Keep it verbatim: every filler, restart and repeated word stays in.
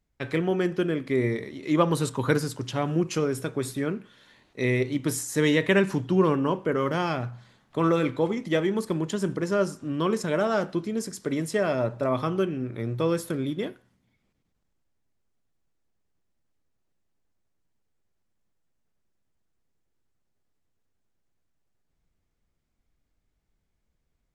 Aquel momento en el que íbamos a escoger se escuchaba mucho de esta cuestión eh, y pues se veía que era el futuro, ¿no? Pero ahora con lo del COVID ya vimos que a muchas empresas no les agrada. ¿Tú tienes experiencia trabajando en, en todo esto en línea?